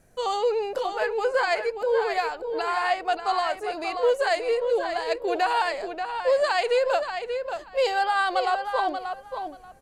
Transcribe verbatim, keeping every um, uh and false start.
เขาเป็นผู้ชายที่กูอยากได้มาตลอดชีวิตผู้ชายที่ดูแลกูได้ผู้ชายที่แบบมีเวลามารับส่ง